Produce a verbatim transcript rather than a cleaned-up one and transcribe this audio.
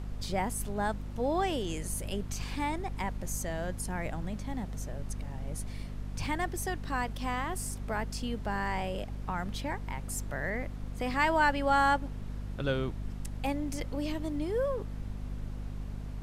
Just Love Boys, a ten episode, sorry, only ten episodes, guys, ten episode podcast brought to you by Armchair Expert. Say hi, Wobby Wob. Hello. And we have a new